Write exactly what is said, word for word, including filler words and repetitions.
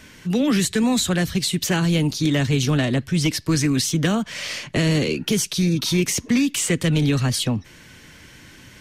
Bon, justement, sur l'Afrique subsaharienne, qui est la région la, la plus exposée au sida, euh, qu'est-ce qui, qui explique cette amélioration ?